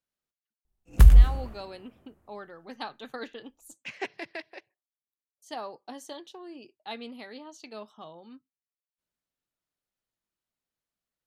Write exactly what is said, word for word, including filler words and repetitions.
Now we'll go in order without diversions. So, essentially, I mean, Harry has to go home.